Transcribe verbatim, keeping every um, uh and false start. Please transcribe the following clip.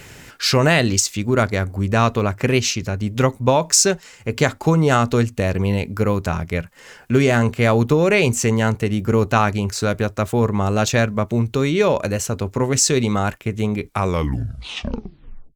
Sean Ellis, figura che ha guidato la crescita di Dropbox e che ha coniato il termine growth hacker. Lui è anche autore e insegnante di growth hacking sulla piattaforma lacerba punto io ed è stato professore di marketing alla LUMSS.